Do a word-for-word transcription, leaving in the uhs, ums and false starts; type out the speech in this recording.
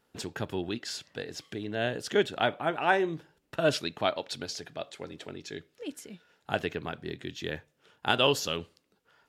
until a couple of weeks, but it's been uh, it's good. I, I, I'm personally quite optimistic about twenty twenty-two. Me too. I think it might be a good year. And also,